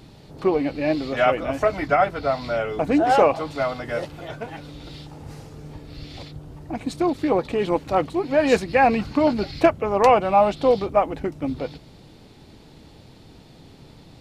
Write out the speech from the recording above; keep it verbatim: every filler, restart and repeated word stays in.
pulling at the end of the yeah, right now. A friendly diver down there. I think so. Tugs now and again. I can still feel occasional tugs. Look, there he is again. He pulled the tip of the rod, and I was told that that would hook them, but